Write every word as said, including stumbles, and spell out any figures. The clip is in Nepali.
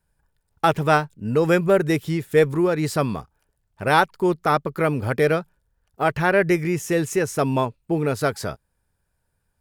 अथवा नोभेम्बरदेखि फेब्रुअरीसम्म रातको तापक्रम घटेर अठार डिग्री सेल्सियससम्म पुग्न सक्छ।